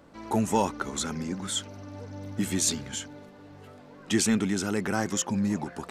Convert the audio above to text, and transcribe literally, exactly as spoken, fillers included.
Convoca os amigos e vizinhos, dizendo-lhes: alegrai-vos comigo, porque